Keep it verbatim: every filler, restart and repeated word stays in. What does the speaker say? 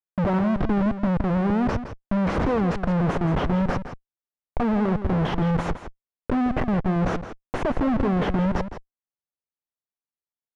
downturn in delays in sales conversations, relocations, interviews, second engagements,